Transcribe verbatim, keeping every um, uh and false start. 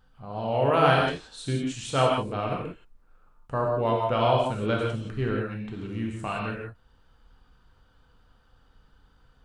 All right, suit yourself about it. Park walked off and left him peering into the viewfinder.